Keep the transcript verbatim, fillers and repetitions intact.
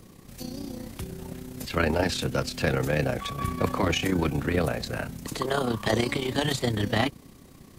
It's very nice that that's tailor-made, actually. Of course, you wouldn't realize that. It's an old paddock, because you got to send it back.